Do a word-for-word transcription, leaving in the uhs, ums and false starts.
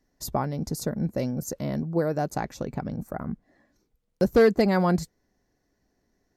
responding to certain things and where that's actually coming from. The third thing I want to